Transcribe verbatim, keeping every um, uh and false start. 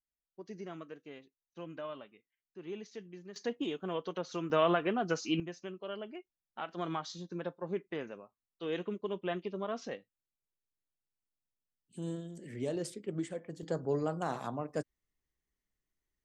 প্রতিদিন আমাদেরকে শ্রম দেওয়া লাগে। তো রিয়েল এস্টেট বিজনেসটা কি, ওখানে অতটা শ্রম দেওয়া লাগে না, জাস্ট ইনভেস্টমেন্ট করা লাগে, আর তোমার মাস শেষে তুমি একটা প্রফিট পেয়ে যাবা। তো এরকম কোনো প্ল্যান কি তোমার আছে? রিয়েল এস্টেটের বিষয়টা যেটা বললাম না, আমার কাছে